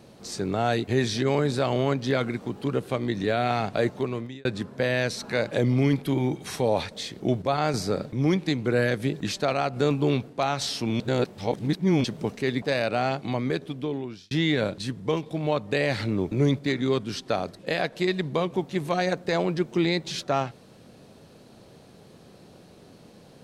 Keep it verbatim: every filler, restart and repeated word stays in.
Sinai, regiões onde a agricultura familiar, a economia de pesca é muito forte. O BASA, muito em breve, estará dando um passo, porque ele terá uma metodologia de banco moderno no interior do estado. É aquele banco que vai até onde o cliente está.